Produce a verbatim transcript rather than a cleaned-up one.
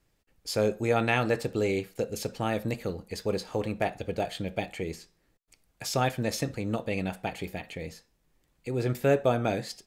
So we are now led to believe that the supply of nickel is what is holding back the production of batteries, aside from there simply not being enough battery factories. It was inferred by most